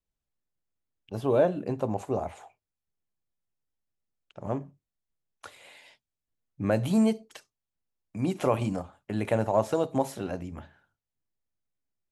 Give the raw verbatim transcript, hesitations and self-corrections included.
ده سؤال انت المفروض عارفه. تمام. مدينة ميت رهينة اللي كانت عاصمة مصر القديمة.